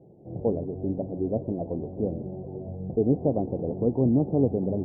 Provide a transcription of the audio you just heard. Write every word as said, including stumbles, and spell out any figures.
o las distintas ayudas en la conducción. En este avance del juego no solo tendrán